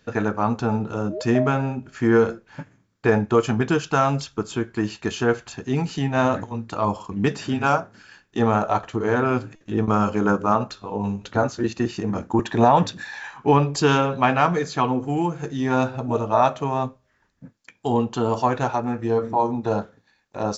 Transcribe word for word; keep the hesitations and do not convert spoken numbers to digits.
relevanten äh, Themen für den deutschen Mittelstand bezüglich Geschäft in China und auch mit China. Immer aktuell, immer relevant und ganz wichtig, immer gut gelaunt. Und äh, mein Name ist Xiaolong Hu, Ihr Moderator. Und äh, heute haben wir folgende äh,